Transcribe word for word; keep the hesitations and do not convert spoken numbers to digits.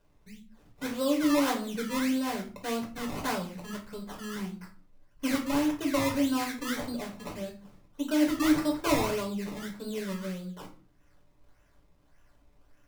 The rolling air and the dim light caused no sound in the approaching night, and at length the burly non-commissioned officer who guided me so far along this unfamiliar road.